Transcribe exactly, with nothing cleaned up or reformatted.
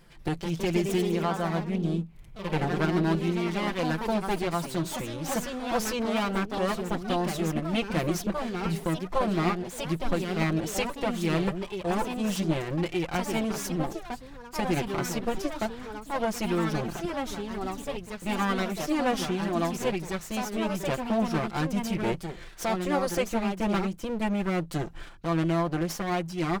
de quitter les Émirats arabes unis, et le gouvernement du Niger et la Confédération suisse ont signé un accord portant sur le mécanisme du fonds commun du programme sectoriel eau, hygiène et assainissement. C'était les principaux titres. Voici le journal. L'Iran, la Russie et la Chine ont lancé l'exercice militaire conjoint intitulé Ceinture de sécurité maritime deux mille vingt-deux dans le nord de l'océan Indien